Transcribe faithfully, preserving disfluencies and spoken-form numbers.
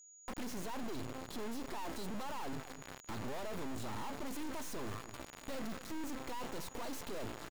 precisar de quinze cartas do baralho. Agora vamos à apresentação. Pegue quinze cartas quaisquer